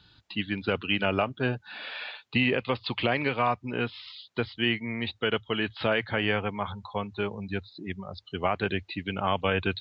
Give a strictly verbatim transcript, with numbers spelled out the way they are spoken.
Detektivin Sabrina Lampe, die etwas zu klein geraten ist, deswegen nicht bei der Polizei Karriere machen konnte und jetzt eben als Privatdetektivin arbeitet.